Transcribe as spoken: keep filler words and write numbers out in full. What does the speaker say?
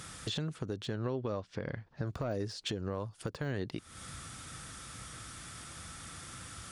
Vision for the general welfare implies general fraternity.